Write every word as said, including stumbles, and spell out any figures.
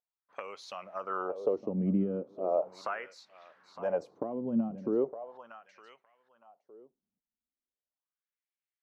posts on other social media uh, sites, then it's probably not true.